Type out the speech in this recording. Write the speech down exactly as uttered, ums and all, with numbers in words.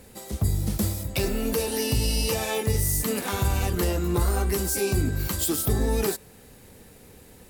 Endelig er nissen her med magen sin så stor og